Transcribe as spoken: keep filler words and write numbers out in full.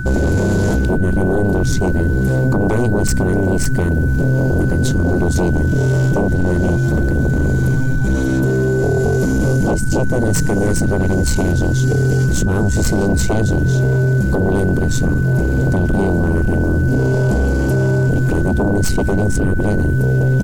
Una rima endolcida, com d'aigües que van lliscant, una cançó amorosida, dintre la nit per cantar. Les giten els canals reverenciosos, suaus i silenciosos, com l'embressó del riu a la remor. El clar de llunes fica dins la breda,